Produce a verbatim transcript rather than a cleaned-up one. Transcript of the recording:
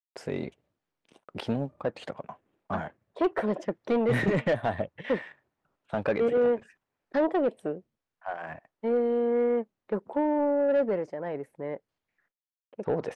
つい昨日帰ってきたかな。はい。結構直近ですね。はい。さんかげついたんですよ。えー、さんかげつ？はい。えー、旅行レベルじゃないですね。そうで